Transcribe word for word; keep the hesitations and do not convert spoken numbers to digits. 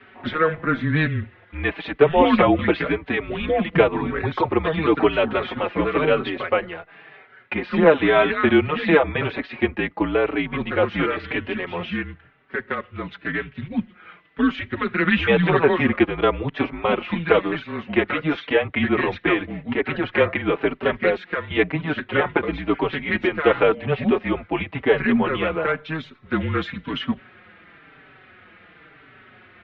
Será un presidente. Necesitamos a un presidente muy implicado y muy comprometido con la transformación federal de España, que sea leal, pero no sea menos exigente con las reivindicaciones que tenemos. Me atrevo a decir que tendrá muchos más resultados que aquellos que han querido romper, que aquellos que han querido hacer trampas y aquellos que han pretendido conseguir ventajas de una situación política endemoniada.